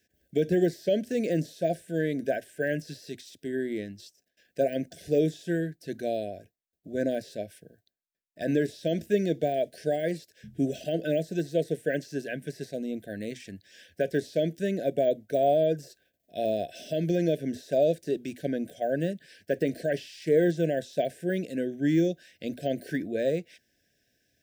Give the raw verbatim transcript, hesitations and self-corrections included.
But there was something in suffering that Francis experienced that I'm closer to God when I suffer. And there's something about Christ who, hum- and also this is also Francis's emphasis on the incarnation, that there's something about God's uh, humbling of himself to become incarnate, that then Christ shares in our suffering in a real and concrete way.